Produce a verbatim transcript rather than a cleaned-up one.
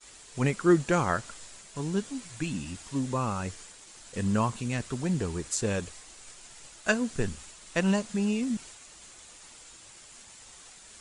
When it grew dark, a little bee flew by, and knocking at the window it said, "Open, and let me in."